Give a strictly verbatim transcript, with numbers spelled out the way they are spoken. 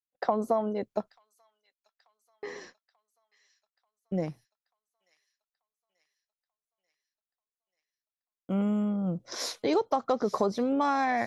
감사합니다. 네. 음. 이것도 아까 그 거짓말